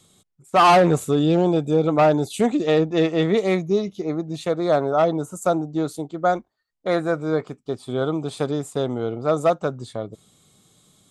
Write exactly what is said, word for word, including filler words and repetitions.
Aynısı, yemin ediyorum aynısı. Çünkü ev, ev- evi ev değil ki, evi dışarı, yani aynısı. Sen de diyorsun ki ben evde de vakit geçiriyorum, dışarıyı sevmiyorum. Sen zaten dışarıda.